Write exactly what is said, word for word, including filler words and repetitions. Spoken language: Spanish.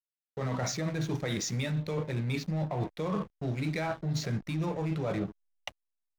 Con ocasión de su fallecimiento, el mismo autor publica un sentido obituario.